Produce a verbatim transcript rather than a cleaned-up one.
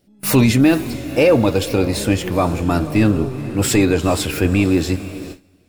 Felizmente é uma das tradições que vamos mantendo no seio das nossas famílias e